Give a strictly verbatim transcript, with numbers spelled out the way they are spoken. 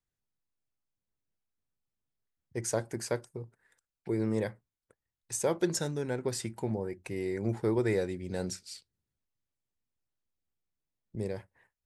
Exacto, exacto. Pues mira, estaba pensando en algo así como de que un juego de adivinanzas. Mira.